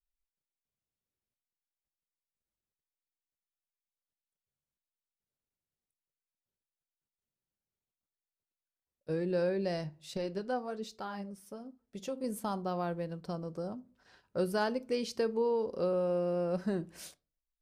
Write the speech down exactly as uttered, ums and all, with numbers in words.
Öyle öyle. Şeyde de var işte aynısı. Birçok insanda var benim tanıdığım. Özellikle işte bu